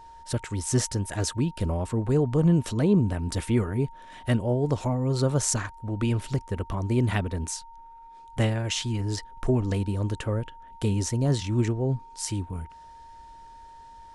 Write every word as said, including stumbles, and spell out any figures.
Such resistance as we can offer will but inflame them to fury, and all the horrors of a sack will be inflicted upon the inhabitants. There she is, poor lady on the turret, gazing as usual seaward.